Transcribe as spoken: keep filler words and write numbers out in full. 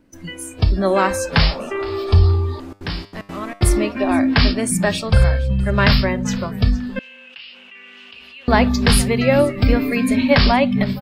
piece from the last movie. I'm honored to make the art for this special card for my friend's girlfriend. If you liked this video, feel free to hit like and